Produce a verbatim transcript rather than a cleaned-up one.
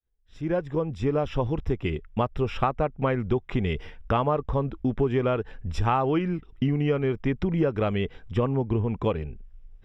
সিরাজগঞ্জ জেলা শহর থেকে মাত্র সাত আট মাইল দক্ষিণে কামারখন্দ উপজেলার ঝাঐল ইউনিয়নের তেঁতুলিয়া গ্রামে জন্মগ্রহণ করেন।